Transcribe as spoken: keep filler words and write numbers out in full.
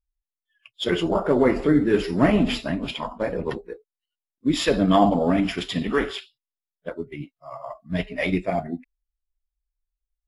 So to work our way through this range thing, let's talk about it a little bit. We said the nominal range was ten degrees. That would be uh, making eighty-five degrees.